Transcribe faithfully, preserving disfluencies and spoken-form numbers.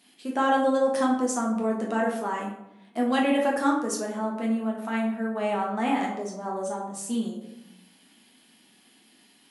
She thought of the little compass on board the Butterfly and wondered if a compass would help anyone find her way on land as well as on the sea.